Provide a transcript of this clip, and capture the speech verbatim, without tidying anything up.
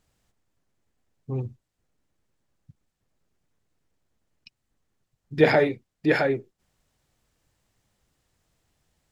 مم. دي حقيقة، دي حقيقة.